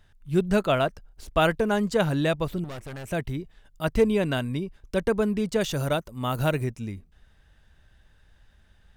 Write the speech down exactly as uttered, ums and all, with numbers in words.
युद्धकाळात स्पार्टनांच्या हल्ल्यापासून वाचण्यासाठी अथेनियनांनी तटबंदीच्या शहरात माघार घेतली.